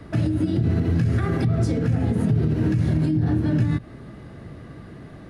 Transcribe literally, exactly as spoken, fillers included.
Crazy, I've got you crazy. You love a man.